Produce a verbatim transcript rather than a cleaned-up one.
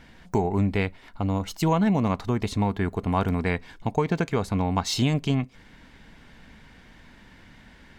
を生んで、あの必要がないものが届いてしまうということもあるので、まあ、こういった時はその、まあ、支援金